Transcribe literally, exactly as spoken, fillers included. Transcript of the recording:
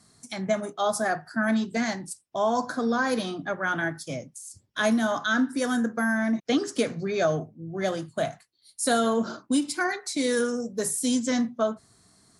And then we also have current events all colliding around our kids. I know I'm feeling the burn. Things get real really quick. So we've turned to the seasoned folks